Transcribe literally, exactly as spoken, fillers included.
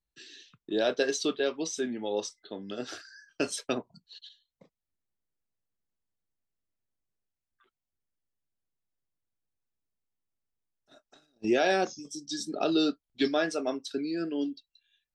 Ja, da ist so der Russe in ihm rausgekommen, ne? Also, ja, ja, die, die die sind alle gemeinsam am Trainieren und